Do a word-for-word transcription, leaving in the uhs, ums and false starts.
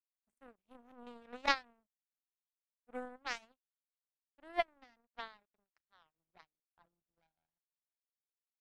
สู่พิมพ์นี้หรือยังรู้ไหมเรื่องนั้นกลายเป็นข่าวใหญ่ไปแล้ว